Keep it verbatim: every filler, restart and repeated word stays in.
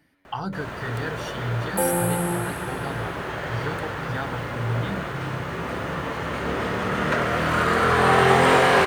Акӑ кӗвер ҫинче Сталин тӑрать пултара, йӑпӑк явӑр пулнине